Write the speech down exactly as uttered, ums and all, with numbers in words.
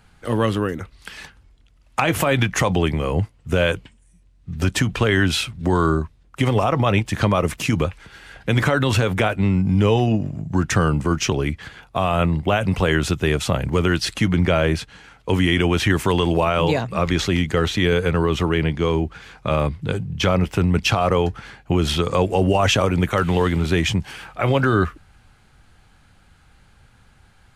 or Rosarena. I find it troubling, though, that the two players were given a lot of money to come out of Cuba, and the Cardinals have gotten no return virtually on Latin players that they have signed, whether it's Cuban guys. Oviedo was here for a little while. Yeah. Obviously, Garcia and Arozarena go. Uh, Jonathan Machado was a, a washout in the Cardinal organization. I wonder